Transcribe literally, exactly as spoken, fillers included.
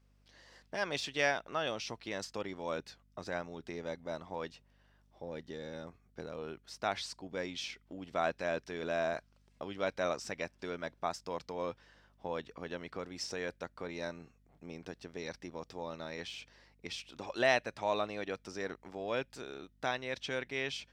Nem, és ugye nagyon sok ilyen sztori volt az elmúlt években, hogy, hogy uh, például Stash Skube is úgy vált el tőle, úgy vált el a Szegedtől, meg Pastortól, hogy, hogy amikor visszajött, akkor ilyen, mint hogyha vért ivott volna, és, és lehetett hallani, hogy ott azért volt tányércsörgés,